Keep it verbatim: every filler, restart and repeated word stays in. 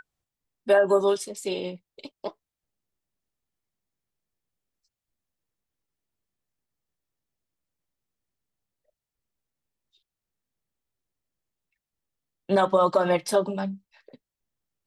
De algo dulce, sí. No puedo comer Chocman.